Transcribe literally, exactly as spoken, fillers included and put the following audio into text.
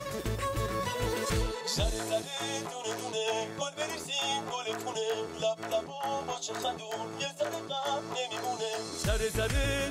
شرطنه دونه دونه گل بریزیم گل خونه لب لب و با چه خندون یه ذره غم نمیمونه. سر زره